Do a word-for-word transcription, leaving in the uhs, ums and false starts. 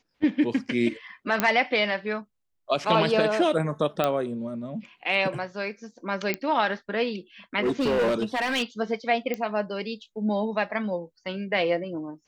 Porque... Mas vale a pena, viu? Acho que Ó, é umas sete eu... horas no total aí, não é não? É, umas oito, umas oito horas por aí. Mas assim, horas. sinceramente, se você estiver entre Salvador e tipo Morro, vai pra Morro, sem ideia nenhuma.